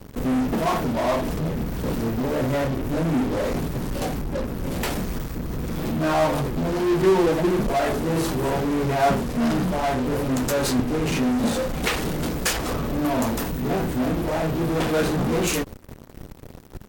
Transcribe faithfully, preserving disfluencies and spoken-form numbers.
we talk about, but we'll go ahead anyway. Now, when we do a week like this, where we have twenty-five different presentations, you know, yeah, twenty-five different presentations.